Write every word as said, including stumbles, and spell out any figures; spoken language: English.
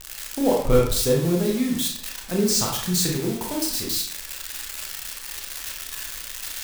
For what purpose then were they used, and in such considerable quantities?